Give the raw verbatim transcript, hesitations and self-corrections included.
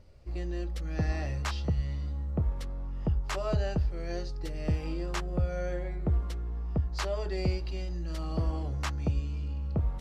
An impression for the first day of work, so they can know